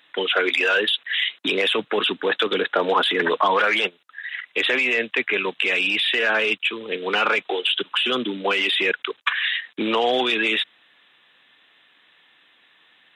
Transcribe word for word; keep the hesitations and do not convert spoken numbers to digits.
responsabilidades, y en eso por supuesto que lo estamos haciendo. Ahora bien, es evidente que lo que ahí se ha hecho en una reconstrucción de un muelle, cierto, no obedece